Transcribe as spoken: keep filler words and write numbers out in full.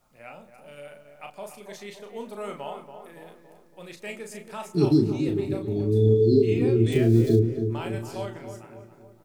Ja, äh, Apostelgeschichte und Römer. Äh, und ich denke, sie passt auch hier wieder gut. Ihr werdet meine Zeugen sein.